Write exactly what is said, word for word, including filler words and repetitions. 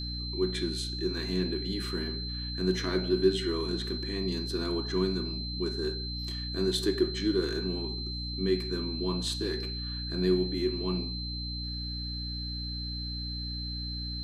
which is in the hand of Ephraim, and the tribes of Israel his companions, and I will join them with it, and the stick of Judah, and will make them one stick, and they will be in one